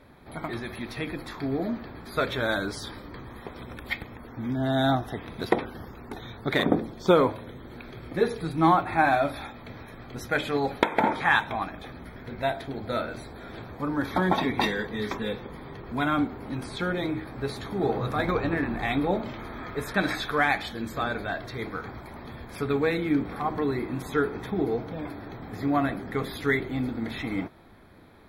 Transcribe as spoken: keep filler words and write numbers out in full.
is if you take a tool such as, nah, I'll take this one. Okay, so this does not have the special cap on it that that tool does. What I'm referring to here is that when I'm inserting this tool, if I go in at an angle, it's going to scratch the inside of that taper. So the way you properly insert the tool is you want to go straight into the machine.